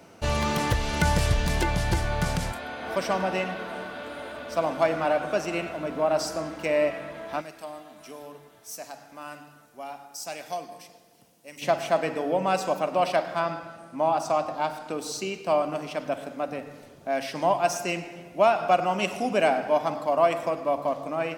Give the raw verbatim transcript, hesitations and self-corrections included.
خوش آمدین. سلام های مرا بپذیرین. امیدوار هستم که همتان جور، صحتمند و سر حال باشید. امشب شب دوم است و فردا شب هم ما از ساعت هفت و سی تا نه شب در خدمت شما هستیم و برنامه خوب را با همکارای خود با کارکنای